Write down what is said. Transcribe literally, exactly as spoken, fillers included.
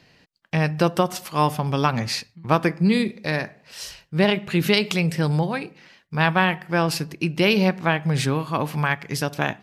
Uh, dat dat vooral van belang is. Wat ik nu... Uh, werk-privé klinkt heel mooi, maar waar ik wel eens het idee heb, waar ik me zorgen over maak, is dat wij